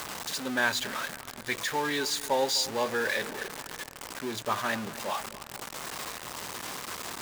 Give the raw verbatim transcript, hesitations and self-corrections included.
to the mastermind, Victoria's false lover Edward, who is behind the plot.